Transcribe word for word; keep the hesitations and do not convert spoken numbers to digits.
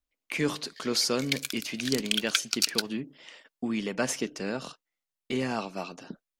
Kurt Clauson étudie à l'université Purdue, où il est basketteur, et à Harvard.